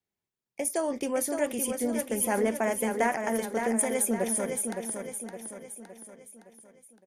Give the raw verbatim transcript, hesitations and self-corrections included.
Esto último es un requisito indispensable para tentar a los potenciales inversores.